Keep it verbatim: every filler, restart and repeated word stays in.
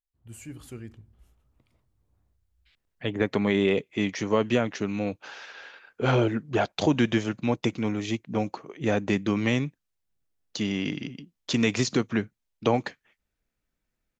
de suivre ce rythme. Exactement. Et, et tu vois bien actuellement, euh, il y a trop de développement technologique. Donc, il y a des domaines qui, qui n'existent plus. Donc,